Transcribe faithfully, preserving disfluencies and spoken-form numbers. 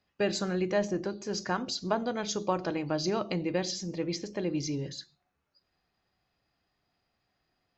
Personalitats de tots els camps van donar suport a la invasió en diverses entrevistes televisives.